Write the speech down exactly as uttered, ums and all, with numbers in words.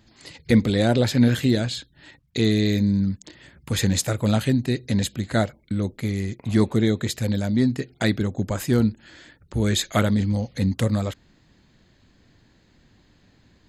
emplear las energías en, pues en estar con la gente, en explicar lo que yo creo que está en el ambiente. Hay preocupación, pues ahora mismo en torno a las